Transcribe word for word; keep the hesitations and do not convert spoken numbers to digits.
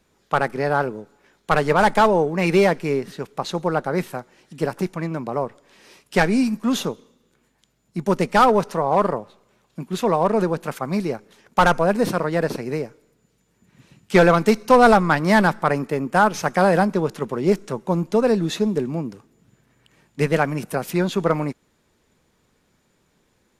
para crear algo, para llevar a cabo una idea que se os pasó por la cabeza y que la estáis poniendo en valor, que habéis incluso hipotecado vuestros ahorros, incluso los ahorros de vuestra familia, para poder desarrollar esa idea. Que os levantéis todas las mañanas para intentar sacar adelante vuestro proyecto con toda la ilusión del mundo, desde la administración supramunicipal